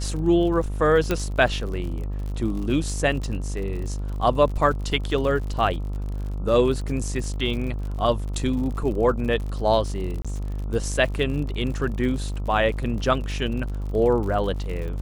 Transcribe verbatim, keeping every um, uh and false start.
This rule refers especially to loose sentences of a particular type, those consisting of two coordinate clauses, the second introduced by a conjunction or relative.